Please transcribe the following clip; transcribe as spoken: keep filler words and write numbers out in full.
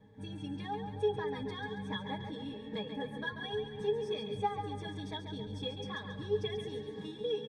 进行中，金发男装、乔丹体育、美特斯邦威精选夏季秋季商品全场一折起，一律